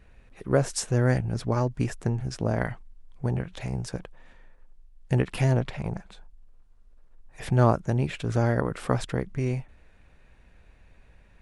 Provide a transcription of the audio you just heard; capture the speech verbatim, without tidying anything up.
It rests therein as wild beast in his lair, when it attains it, and it can attain it. If not, then each desire would frustrate be.